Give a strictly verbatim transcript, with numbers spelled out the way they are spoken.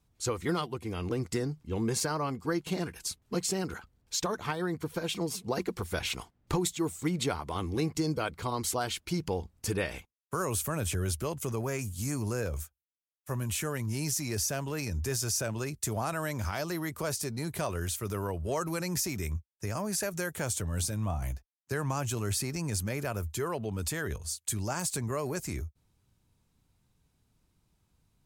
So if you're not looking on LinkedIn, you'll miss out on great candidates like Sandra. Start hiring professionals like a professional. Post your free job on linkedin dot com slash people today. Burrow's furniture is built for the way you live. From ensuring easy assembly and disassembly to honoring highly requested new colors for their award-winning seating, they always have their customers in mind. Their modular seating is made out of durable materials to last and grow with you.